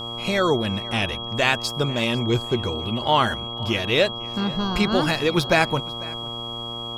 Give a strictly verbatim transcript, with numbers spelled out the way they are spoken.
Heroin addict. That's the man with the golden arm. Get it? Mm-hmm. People had, it was back when